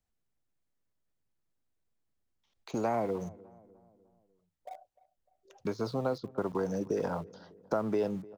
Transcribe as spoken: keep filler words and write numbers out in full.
Claro, esa es una súper buena idea. También